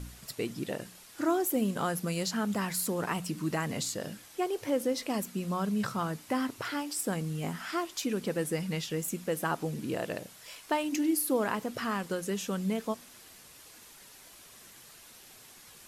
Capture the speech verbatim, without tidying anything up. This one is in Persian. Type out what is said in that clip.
بگیره. راز این آزمایش هم در سرعتی بودنشه. یعنی پزشک از بیمار میخواد در پنج ثانیه هر چی رو که به ذهنش رسید به زبون بیاره و اینجوری سرعت پردازش و نقا